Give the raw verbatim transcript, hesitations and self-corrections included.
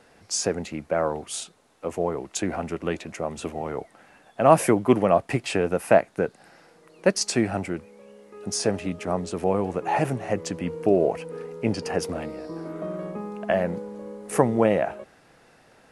seventy barrels of oil, two hundred litre drums of oil. And I feel good when I picture the fact that that's two hundred seventy drums of oil that haven't had to be bought into Tasmania. And from where?